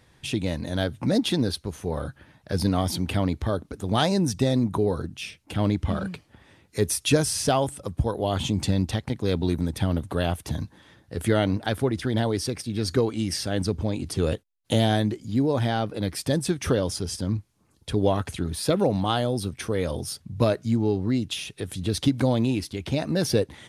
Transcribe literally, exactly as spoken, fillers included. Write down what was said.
Michigan, and I've mentioned this before as an awesome county park, but the Lion's Den Gorge County Park, mm. it's just south of Port Washington, technically I believe in the town of Grafton. If you're on I forty-three and Highway sixty, just go east, signs will point you to it. And you will have an extensive trail system to walk through, several miles of trails, but you will reach, if you just keep going east, you can't miss it,